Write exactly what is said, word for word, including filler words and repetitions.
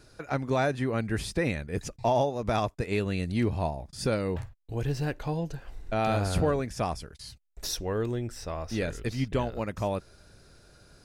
I'm glad you understand. It's all about the alien U-Haul. So, what is that called? Uh, uh, swirling saucers. Swirling saucers. Yes. If you don't yes. want to call it